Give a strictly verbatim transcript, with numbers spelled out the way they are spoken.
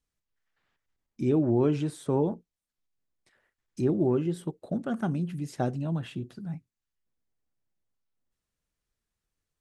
Eu hoje sou, eu hoje sou completamente viciado em Alma Chips, velho.